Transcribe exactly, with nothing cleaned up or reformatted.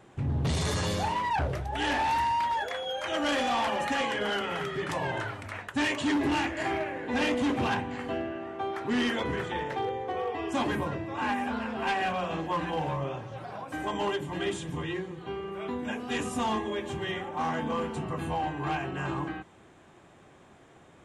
The Raylaws, thank you very much, people. Thank you, Black. Thank you, Black. We appreciate it. So, people, I, I have uh, one more, uh, one more information for you. This song which we are going to perform right now